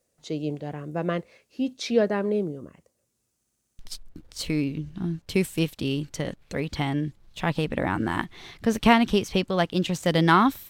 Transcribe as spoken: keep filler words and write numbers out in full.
بچگیم دارم و من هیچ یادم نمی اومد. two, uh, two fifty to three ten. Try to keep it around that. Because it kind of keeps people like interested enough